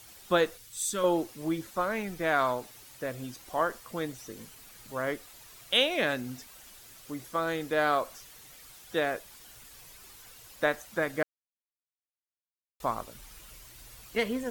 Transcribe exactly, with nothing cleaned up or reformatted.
But so we find out that he's part Quincy, right? And we find out that that's that guy's father. Yeah, he's a